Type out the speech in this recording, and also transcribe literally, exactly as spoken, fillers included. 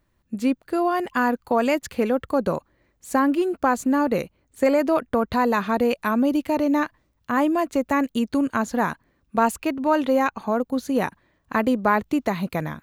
ᱡᱤᱯᱠᱟᱹᱣᱟᱱ ᱟᱨ college ᱠᱷᱮᱞᱚᱸᱰ ᱠᱚᱫᱚ ᱥᱟᱹᱜᱤᱧ ᱯᱟᱥᱱᱟᱣ ᱨᱮ ᱥᱮᱞᱮᱫᱚᱜ ᱴᱚᱴᱷᱟ ᱞᱟᱦᱟᱨᱮ ᱟᱢᱮᱨᱤᱠᱟ ᱨᱮᱱᱟᱜ ᱟᱭᱢᱟ ᱪᱮᱛᱟᱱ ᱤᱛᱩᱱ ᱟᱥᱲᱟ ᱵᱟᱥᱠᱮᱴᱵᱚᱞ ᱨᱮᱭᱟᱜ ᱦᱚᱲᱠᱩᱥᱤᱭᱟᱜ ᱟᱹᱰᱤ ᱵᱟᱹᱲᱛᱤ ᱛᱟᱦᱮᱸᱠᱟᱱᱟ ᱾